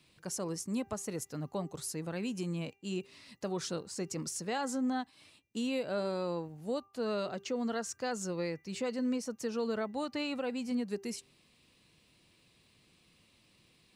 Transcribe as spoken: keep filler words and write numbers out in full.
касалось непосредственно конкурса Евровидения и того, что с этим связано. И э, вот э, о чем он рассказывает. Еще один месяц тяжелой работы. Евровидение две тысячи